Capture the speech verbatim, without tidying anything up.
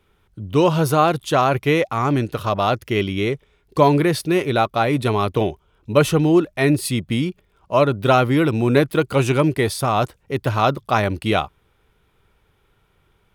دو ہزار چار کے عام انتخابات کے لیے کانگریس نے علاقائی جماعتوں بشمول این سی پی اور دراوڑ منیترا کژگم کے ساتھ اتحاد قائم کیا۔